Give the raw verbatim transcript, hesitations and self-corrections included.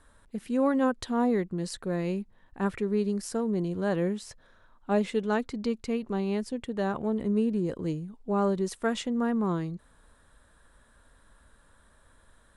If you are not tired, Miss Grey, after reading so many letters, I should like to dictate my answer to that one immediately, while it is fresh in my mind.